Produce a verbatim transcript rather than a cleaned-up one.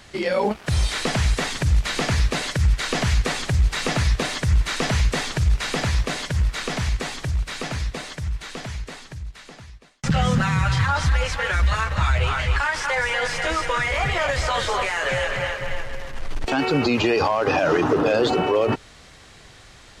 Yo. Lounge, house basement, or block party, car stereo, stoop, or any other social gathering. Phantom D J Hard Harry prepares the broad